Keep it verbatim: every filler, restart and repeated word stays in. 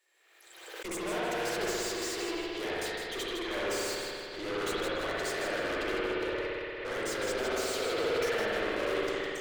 It's not just a succeed yet, just because the others that practice that every day, right? So it's not so